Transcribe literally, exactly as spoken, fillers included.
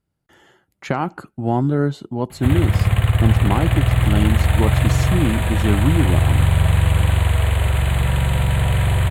Chuck wonders what's amiss, and Mike explains what he's seeing is a rerun.